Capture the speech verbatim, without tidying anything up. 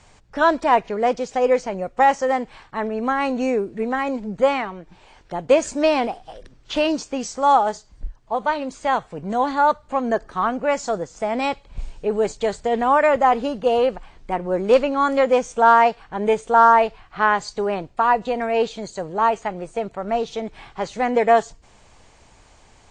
contact your legislators and your president and remind you, remind them that this man changed these laws all by himself with no help from the Congress or the Senate. It was just an order that he gave, that we're living under this lie, and this lie has to end. Five generations of lies and misinformation has rendered us